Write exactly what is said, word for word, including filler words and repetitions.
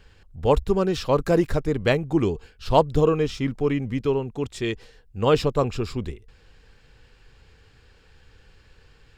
বর্তমানে সরকারি খাতের ব্যাংকগুলো সব ধরনের শিল্পঋণ বিতরণ করছে নয় শতাংশ সুদে